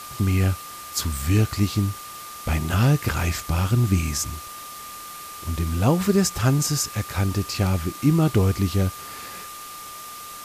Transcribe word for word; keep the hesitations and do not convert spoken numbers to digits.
mehr zu wirklichen, beinahe greifbaren Wesen. Und im Laufe des Tanzes erkannte Tjawe immer deutlicher,